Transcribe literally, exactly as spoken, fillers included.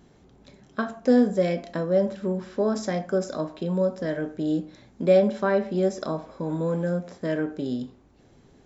After that I went through four cycles of chemotherapy, then five years of hormonal therapy.